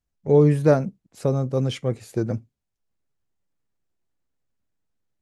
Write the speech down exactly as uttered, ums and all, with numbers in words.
O yüzden sana danışmak istedim.